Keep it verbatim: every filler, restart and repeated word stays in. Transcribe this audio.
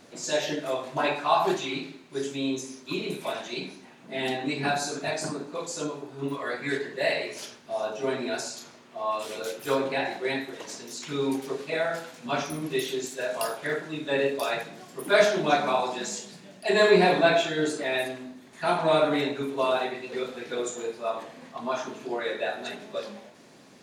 a session of mycophagy, which means eating fungi. And we have some excellent cooks, some of whom are here today, uh, joining us. Uh, the, Joe and Kathy Grant, for instance, who prepare mushroom dishes that are carefully vetted by professional mycologists. And then we have lectures and camaraderie and goofball and everything that goes with um, a mushroom foray of that length. But